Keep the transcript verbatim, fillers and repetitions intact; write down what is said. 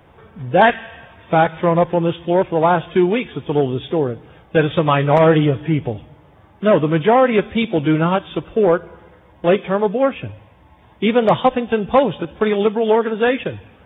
That fact thrown up on this floor for the last two weeks, it's a little distorted, that it's a minority of people. No, the majority of people do not support late-term abortion. Even the Huffington Post, it's a pretty liberal organization,